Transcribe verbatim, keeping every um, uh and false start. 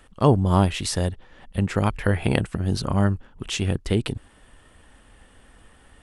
"Oh my," she said, and dropped her hand from his arm which she had taken.